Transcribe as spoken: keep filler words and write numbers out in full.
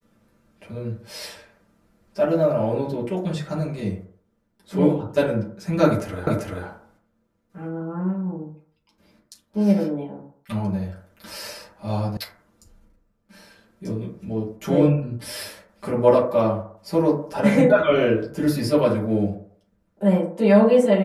저는 다른 나라 언어도 조금씩 하는 게 소용 네. 없다는 생각이 들어요. 들어요. 아, 흥미롭네요. 어, 네. 아, 네. 뭐 좋은 네. 그런 뭐랄까 서로 다른 생각을 들을 수 있어가지고 네, 또 여기서